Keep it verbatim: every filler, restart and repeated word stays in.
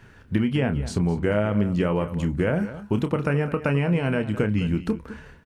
Demikian, semoga menjawab juga untuk pertanyaan-pertanyaan yang Anda ajukan di YouTube.